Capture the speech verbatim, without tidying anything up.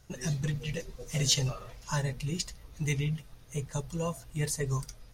An abridged edition, or at least they did a couple of years ago.